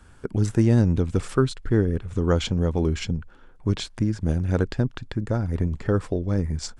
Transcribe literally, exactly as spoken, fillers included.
It was the end of the first period of the Russian Revolution, which these men had attempted to guide in careful ways.